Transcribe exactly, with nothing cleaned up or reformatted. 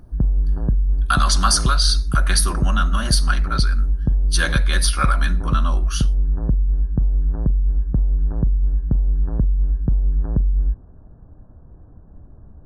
En els mascles, aquesta hormona no és mai present, ja que aquests rarament ponen ous.